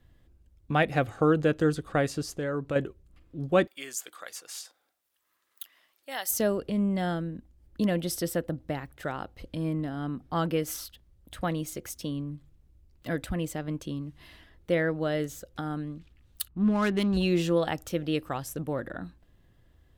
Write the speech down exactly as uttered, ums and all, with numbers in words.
might have heard that there's a crisis there, but what is the crisis? Yeah, so in, um, you know, just to set the backdrop, in um, August twenty sixteen or twenty seventeen, there was um, more than usual activity across the border.